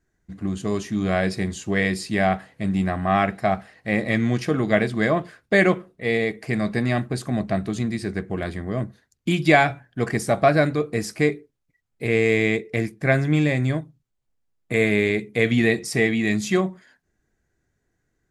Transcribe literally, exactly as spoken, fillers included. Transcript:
incluso ciudades en Suecia, en Dinamarca, eh, en muchos lugares, weón, pero eh, que no tenían pues como tantos índices de población, weón. Y ya lo que está pasando es que eh, el Transmilenio eh, evide- se evidenció